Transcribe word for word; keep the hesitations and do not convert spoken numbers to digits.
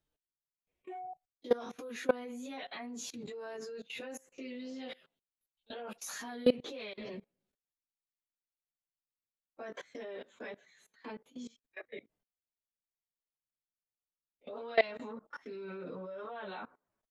Genre, faut choisir un type d'oiseau, tu vois ce que je veux dire? Genre, tu seras lequel? Faut être, euh, faut être stratégique avec. Ouais, faut que, ouais, voilà.